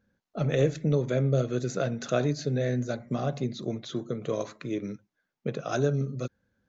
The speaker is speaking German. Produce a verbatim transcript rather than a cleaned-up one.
Am elften November wird es einen traditionellen Sankt Martins-Umzug im Dorf geben, mit allem, was